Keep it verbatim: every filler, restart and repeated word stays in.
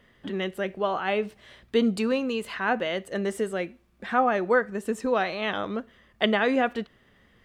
And it's like, well, I've been doing these habits and this is like how I work. This is who I am. And now you have to